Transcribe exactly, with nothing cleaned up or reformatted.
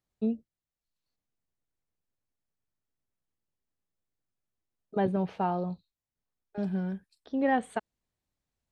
Mas não falam. Aham. Que engraçado.